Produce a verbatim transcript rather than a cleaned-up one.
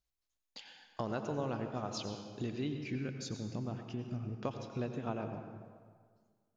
En attendant la réparation, les véhicules seront embarqués par les portes latérales avant.